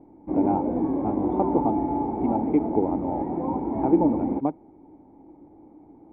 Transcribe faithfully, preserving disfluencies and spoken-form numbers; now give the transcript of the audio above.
だから、あのハットさん今結構あの食べ物が詰まっ